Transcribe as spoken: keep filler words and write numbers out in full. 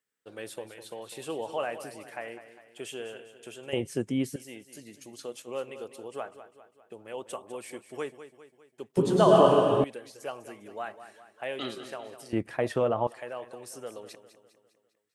没错没错，其实我后来自己开，就是就是那一次第一次自己自己租车，除了那个左转就没有转过去，不会就不知道说绿灯是这样子以外，还有就是像我自己开车，然后开到公司的楼下。